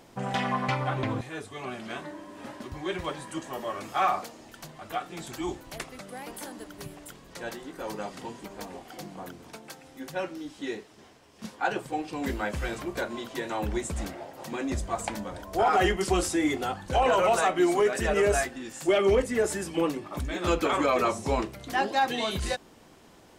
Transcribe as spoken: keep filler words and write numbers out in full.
Daddy, what the hell is going on here, man? We've been waiting for this dude for about an hour. I got things to do. Daddy, if I would have gone to town, you held me here. I had a function with my friends. Look at me here now, I'm wasting. Money is passing by. What ah. are you people saying now? Daddy, all of us like have been waiting Daddy, here. Like we have been waiting here since morning. If not of you, I would have gone. That guy was